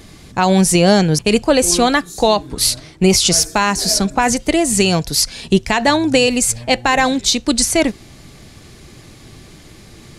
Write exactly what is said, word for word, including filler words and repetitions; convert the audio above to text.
Há onze anos, ele coleciona copos. Neste espaço são quase trezentos e cada um deles é para um tipo de cerveja.